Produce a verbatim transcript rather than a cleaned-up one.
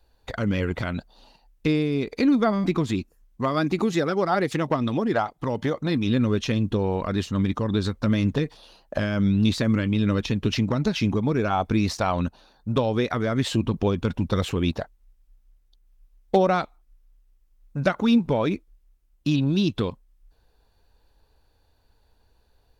American. E, e lui va avanti così, va avanti così a lavorare fino a quando morirà proprio nel millenovecento, adesso non mi ricordo esattamente, ehm, mi sembra nel millenovecentocinquantacinque, morirà a Princeton, dove aveva vissuto poi per tutta la sua vita. Ora, da qui in poi, il mito